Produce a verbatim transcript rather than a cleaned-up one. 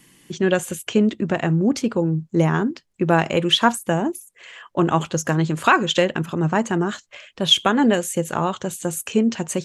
Nicht nur, dass das Kind über Ermutigung lernt, über, ey, du schaffst das und auch das gar nicht in Frage stellt, einfach immer weitermacht. Das Spannende ist jetzt auch, dass das Kind tatsächlich